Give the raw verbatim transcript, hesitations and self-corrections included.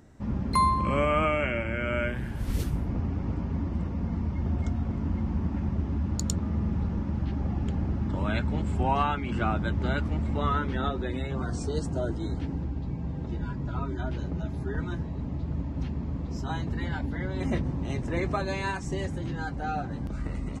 Ai, ai, ai. Tô é com fome já, tô é com fome, ó. Ganhei uma cesta ó, de, de Natal já da, da firma. Só entrei na firma e entrei pra ganhar a cesta de Natal, né?